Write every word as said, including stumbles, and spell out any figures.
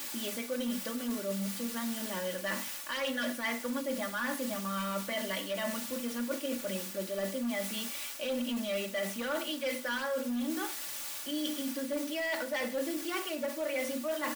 Y ese conejito me duró muchos años, la verdad. Ay, no, ¿sabes cómo se llamaba? Se llamaba Perla y era muy curiosa porque, por ejemplo, yo la tenía así en, en mi habitación y yo estaba durmiendo y, y tú sentías, o sea, yo sentía que ella corría así por la